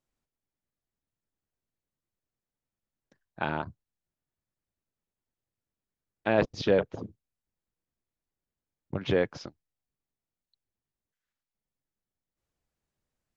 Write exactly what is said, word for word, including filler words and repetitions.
Ah, eh certo, Michael Jackson.